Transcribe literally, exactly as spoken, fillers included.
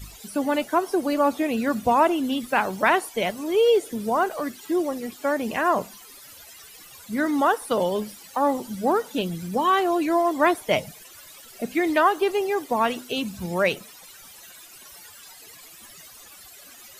So when it comes to weight loss journey, your body needs that rest day, at least one or two when you're starting out. Your muscles are working while you're on rest day. If you're not giving your body a break,